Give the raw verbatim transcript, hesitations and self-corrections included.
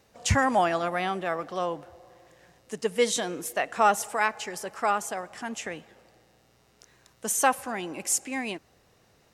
turmoil around our globe, the divisions that cause fractures across our country, the suffering experienced